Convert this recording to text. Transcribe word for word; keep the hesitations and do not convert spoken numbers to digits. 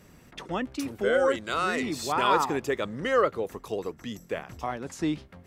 twenty-four three. Very nice. Wow. Now it's going to take a miracle for Cole to beat that. All right, let's see.